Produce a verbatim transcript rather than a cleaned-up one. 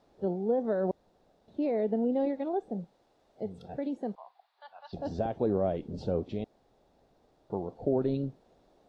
deliver what you hear, then we know you're going to listen. It's exactly. pretty simple. That's exactly right. And so, Jan, for recording